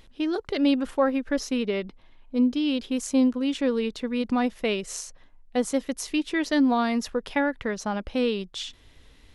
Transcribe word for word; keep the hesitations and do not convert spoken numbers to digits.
He looked at me before he proceeded. Indeed, he seemed leisurely to read my face, as if its features and lines were characters on a page.